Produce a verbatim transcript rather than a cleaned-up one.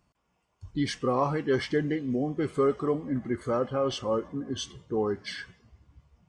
Die Sprache der ständigen Wohnbevölkerung in Privathaushalten ist Deutsch.